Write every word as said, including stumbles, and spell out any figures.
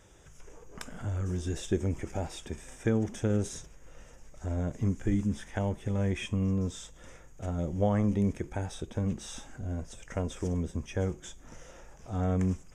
uh, resistive and capacitive filters, uh, impedance calculations, uh, winding capacitance, uh, it's for transformers and chokes, um,